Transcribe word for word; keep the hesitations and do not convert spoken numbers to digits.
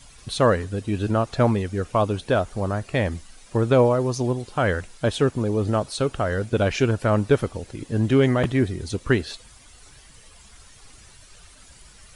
sorry that you did not tell me of your father's death when I came, for though I was a little tired, I certainly was not so tired that I should have found difficulty in doing my duty as a priest."